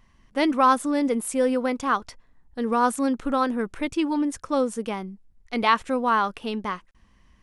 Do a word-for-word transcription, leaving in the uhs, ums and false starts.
Then Rosalind and Celia went out, and Rosalind put on her pretty woman's clothes again, and after a while came back.